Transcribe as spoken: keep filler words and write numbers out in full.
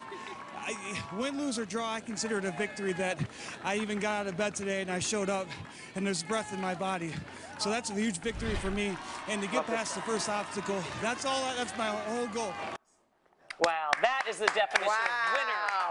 I, win, lose, or draw, I consider it a victory that I even got out of bed today and I showed up and there's breath in my body. So that's a huge victory for me. And to get past the first obstacle, that's all, that's my whole goal. Wow, that is the definition wow. of winner.